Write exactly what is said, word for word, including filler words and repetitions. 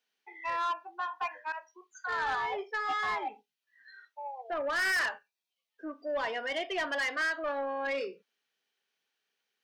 แต่งงานกำลังแต่งงานชุดขาวใช่แต่ว่าคือกูยังไม่ได้เตรียมอะไรมากเลย